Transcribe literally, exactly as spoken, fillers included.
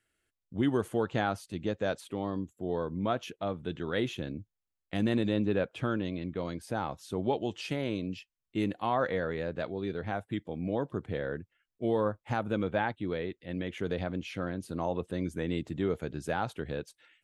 we were forecast to get that storm for much of the duration, and then it ended up turning and going south. So what will change in our area that will either have people more prepared or have them evacuate and make sure they have insurance and all the things they need to do if a disaster hits?